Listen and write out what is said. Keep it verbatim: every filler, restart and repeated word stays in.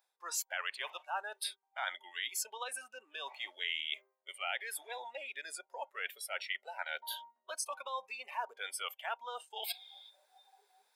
prosperity of the planet, and gray symbolizes the Milky Way. The flag is well made and is appropriate for such a planet. Let's talk about the inhabitants of Kepler four.